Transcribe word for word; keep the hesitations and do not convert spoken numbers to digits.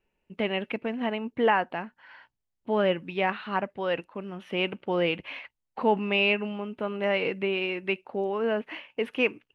tener que pensar en plata, poder viajar, poder conocer, poder comer un montón de, de, de cosas. Es que